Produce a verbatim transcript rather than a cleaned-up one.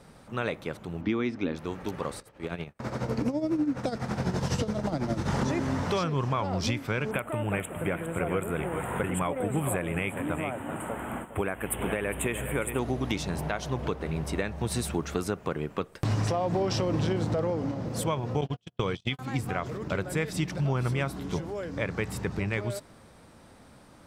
На леки автомобила изглежда в добро състояние. Но так, все нормално. Той е нормално жив е, ръката му нещо бяха превързали. Преди малко го взе линейката. Полякът споделя, че е шофьор с дългогодишен стаж, но пътен инцидент му се случва за първи път. Слава Богу, че он жив, здоров. Слава Богу, че той е жив и здрав. Ръце, всичко му е на мястото. Ербеците при него са